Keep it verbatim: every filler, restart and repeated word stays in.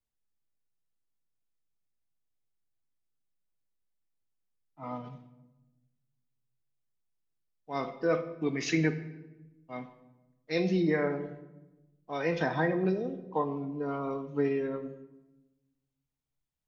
À, wow, tức là vừa mới sinh được. Vâng. Em thì ờ, ờ, em phải hai năm nữa. Còn ờ, về